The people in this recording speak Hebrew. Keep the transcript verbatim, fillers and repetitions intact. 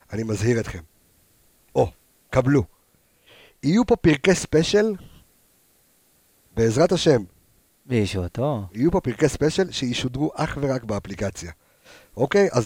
אני מזהיר אתכם. או, קבלו. יהיו פה פרקי ספיישל, בעזרת השם. בישועתו. יהיו פה פרקי ספיישל שישודרו אך ורק באפליקציה. אוקיי? אז